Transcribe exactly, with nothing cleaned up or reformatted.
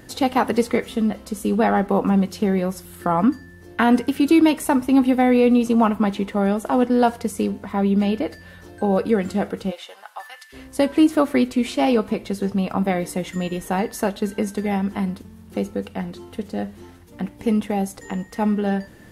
Check out the description to see where I bought my materials from. And if you do make something of your very own using one of my tutorials, I would love to see how you made it or your interpretation of it. So please feel free to share your pictures with me on various social media sites such as Instagram and Facebook and Twitter and Pinterest and Tumblr